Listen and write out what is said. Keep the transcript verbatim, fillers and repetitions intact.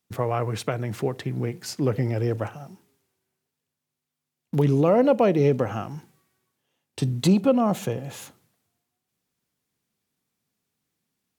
For a while, we're spending fourteen weeks looking at Abraham. We learn about Abraham to deepen our faith